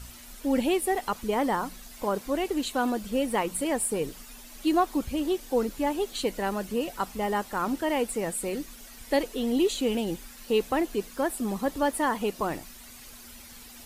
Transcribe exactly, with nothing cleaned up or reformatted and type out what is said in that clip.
पुढे जर आपल्याला कॉर्पोरेट विश्वामध्ये जायचे असेल किंवा कुठेही कोणत्याही क्षेत्रामध्ये आपल्याला काम करायचे असेल तर इंग्लिश येणे हे पण तितकंच महत्त्वाचं आहे. पण